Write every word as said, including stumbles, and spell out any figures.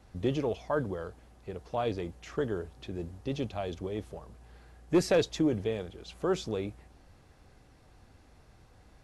digital hardware, it applies a trigger to the digitized waveform. This has two advantages. Firstly,